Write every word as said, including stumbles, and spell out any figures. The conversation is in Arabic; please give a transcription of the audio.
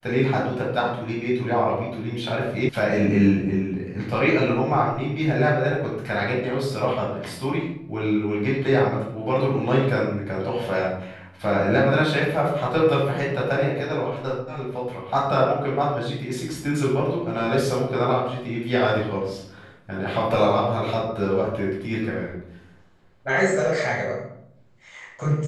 ليه الحدوته بتاعته، ليه بيته، ليه عربيته، ليه مش عارف ايه. فالطريقه اللي هم عاملين بيها اللعبه ده انا كنت كان عاجبني قوي الصراحه، الستوري وال- والجيم بلاي عامه، وبرضه الاونلاين كان كان تحفه يعني. فاللعبه دي انا شايفها هتفضل في حته تانية كده لوحدها لفتره، حتى ممكن بعد ما جي تي اي ستة تنزل برضه انا لسه ممكن العب جي تي اي في عادي خالص، يعني هفضل العبها لحد وقت كتير كمان. انا عايز اسالك حاجه بقى. كنت